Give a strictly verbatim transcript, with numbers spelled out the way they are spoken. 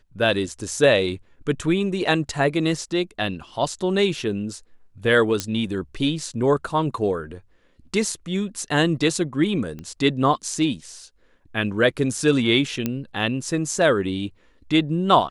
That is to say, between the antagonistic and hostile nations, there was neither peace nor concord. Disputes and disagreements did not cease, and reconciliation and sincerity did not